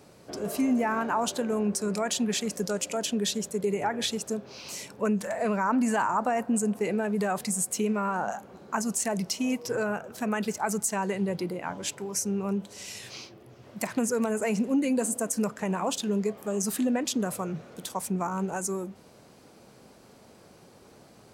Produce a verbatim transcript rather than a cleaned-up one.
vielen Jahren Ausstellungen zur deutschen Geschichte, deutsch-deutschen Geschichte, D D R-Geschichte. Und im Rahmen dieser Arbeiten sind wir immer wieder auf dieses Thema Asozialität, äh, vermeintlich Asoziale in der D D R gestoßen. Und dachten uns irgendwann, das ist eigentlich ein Unding, dass es dazu noch keine Ausstellung gibt, weil so viele Menschen davon betroffen waren. Also